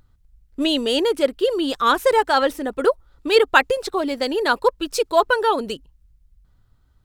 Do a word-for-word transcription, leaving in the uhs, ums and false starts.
మీ మేనేజర్కి మీ ఆసరా కావలసినప్పుడు మీరు పట్టించుకోలేదని నాకు పిచ్చి కోపంగా ఉంది.